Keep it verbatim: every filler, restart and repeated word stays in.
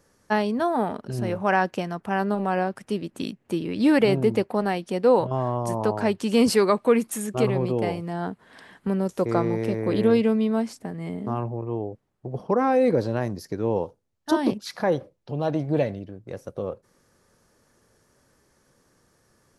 外のそういううん。ホラー系のパラノーマルアクティビティっていう幽霊出てうん。こないけどずっと怪ああ、奇現象が起こり続なるけるみたいほど。なものとへかも結構いろいろえ、見ましたね。なるほど。僕、ホラー映画じゃないんですけど、ちょっとはい。近い隣ぐらいにいるやつだと、